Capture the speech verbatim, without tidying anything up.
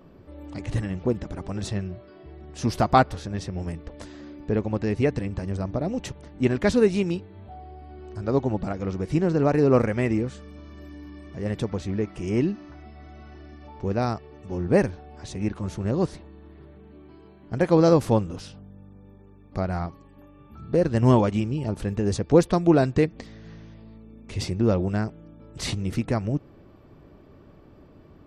Hay que tener en cuenta para ponerse en sus zapatos en ese momento. Pero como te decía, treinta años dan para mucho. Y en el caso de Jimmy, han dado como para que los vecinos del barrio de Los Remedios hayan hecho posible que él pueda volver a seguir con su negocio. Han recaudado fondos para ver de nuevo a Jimmy al frente de ese puesto ambulante que sin duda alguna significa mucho.